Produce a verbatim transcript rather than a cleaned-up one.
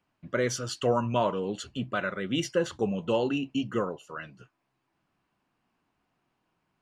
empresa Storm Models y para revistas como Dolly y Girlfriend.